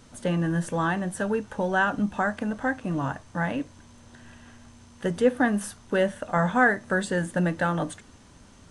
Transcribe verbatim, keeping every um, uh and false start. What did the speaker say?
stand in this line, and so we pull out and park in the parking lot, right? The difference with our heart versus the McDonald's